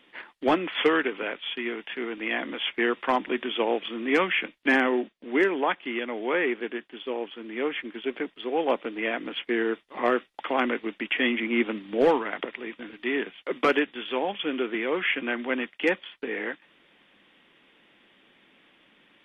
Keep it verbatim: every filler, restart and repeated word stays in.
one-third of that C O two in the atmosphere promptly dissolves in the ocean. Now, we're lucky in a way that it dissolves in the ocean, because if it was all up in the atmosphere, our climate would be changing even more rapidly than it is. But it dissolves into the ocean, and when it gets there,